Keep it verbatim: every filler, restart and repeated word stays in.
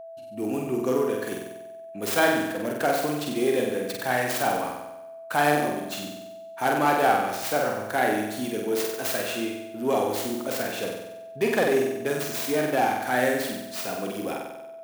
domin dogaro da kai. Misali kamar kasuwanci da ya danganci kayan sawa, kayan abinci, har ma da masu sarrafa kayayyaki daga wasu ƙasashe zuwa wasu ƙasashen, duka dai don su siyar da kayansu su samu riba.